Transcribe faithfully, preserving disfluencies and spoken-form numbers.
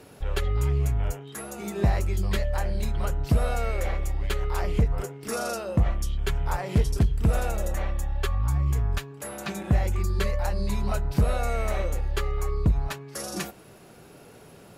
He lagging it, I need my drug. I hit the plug. I hit the plug. He lagging it, I need my drug.